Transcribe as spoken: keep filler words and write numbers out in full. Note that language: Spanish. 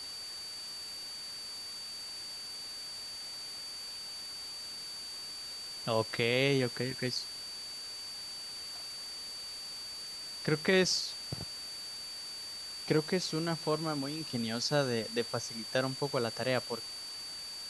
Ok, ok, ok. s- Creo que es, creo que es una forma muy ingeniosa de, de facilitar un poco la tarea,